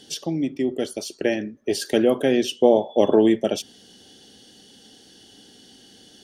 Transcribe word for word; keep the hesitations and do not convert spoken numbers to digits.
procés cognitiu que es desprèn és que allò que és bo o roí per a